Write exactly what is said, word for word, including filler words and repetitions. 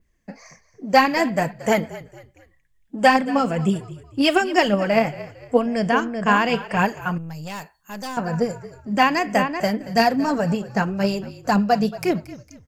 தனதத்தன், தர்மவதி இவங்களோட பொண்ணுதான் காரைக்கால் அம்மையார். அதாவது தனதத்தன் தர்மவதி தம்மை தம்பதிக்கு